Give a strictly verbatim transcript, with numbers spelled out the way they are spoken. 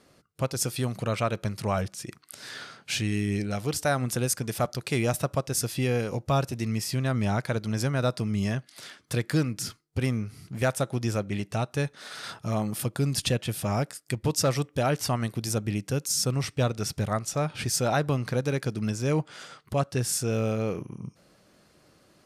poate să fie o încurajare pentru alții. Și la vârsta aia am înțeles că de fapt, ok, asta poate să fie o parte din misiunea mea, care Dumnezeu mi-a dat-o mie, trecând prin viața cu dizabilitate, făcând ceea ce fac, că pot să ajut pe alți oameni cu dizabilități să nu-și piardă speranța și să aibă încredere că Dumnezeu poate să